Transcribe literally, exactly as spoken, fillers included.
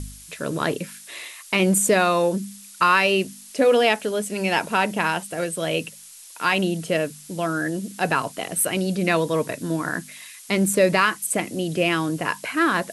her life. And so I totally, after listening to that podcast, I was like, I need to learn about this. I need to know a little bit more. And so that sent me down that path